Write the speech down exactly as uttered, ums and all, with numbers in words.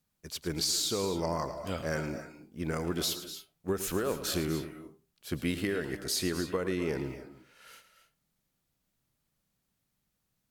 it's been so long, yeah. and you know, we're just we're thrilled to to be here and get to see everybody, and